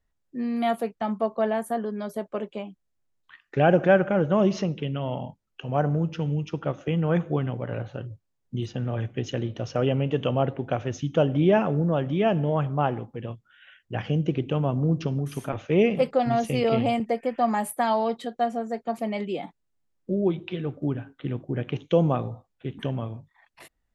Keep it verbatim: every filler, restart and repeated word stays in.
Me afecta un poco la salud, no sé por qué. Claro, claro, claro. No, dicen que no, tomar mucho, mucho café no es bueno para la salud, dicen los especialistas. O sea, obviamente tomar tu cafecito al día, uno al día, no es malo, pero la gente que toma mucho, mucho He café, dicen conocido que, gente que toma hasta ocho tazas de café en el día. uy, qué locura, qué locura, qué estómago, qué estómago.